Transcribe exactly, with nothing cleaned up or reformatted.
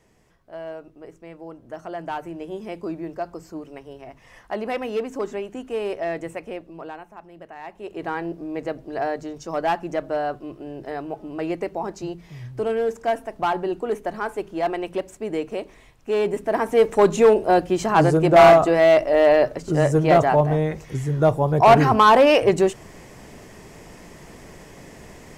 इसमें वो दखल अंदाजी नहीं है, कोई भी उनका कसूर नहीं है। अली भाई, मैं ये भी सोच रही थी कि जैसा कि मौलाना साहब ने बताया कि ईरान में जब जिन शहदा की जब मैयतें पहुंची तो उन्होंने उसका इस्तकबाल बिल्कुल इस तरह से किया, मैंने क्लिप्स भी देखे कि जिस तरह से फौजियों की शहादत के बाद जो है किया जाता है, और हमारे जो